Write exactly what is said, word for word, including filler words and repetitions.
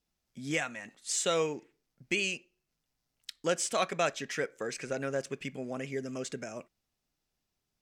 Yeah, man. So, B, let's talk about your trip first, because I know that's what people want to hear the most about.